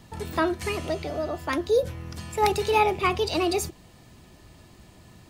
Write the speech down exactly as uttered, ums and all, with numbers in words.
The thumbprint looked a little funky, so I took it out of the package and I just